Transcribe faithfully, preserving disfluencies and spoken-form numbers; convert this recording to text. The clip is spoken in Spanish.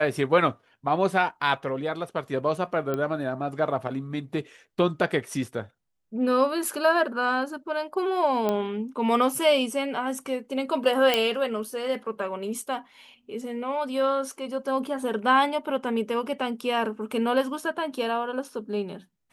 a decir, bueno, vamos a, a trolear las partidas, vamos a perder de la manera más garrafalmente tonta que exista. No, es que la verdad se ponen como, como no sé, dicen, ah, es que tienen complejo de héroe, no sé, de protagonista. Y dicen, no, Dios, que yo tengo que hacer daño, pero también tengo que tanquear, porque no les gusta tanquear ahora a los top laners.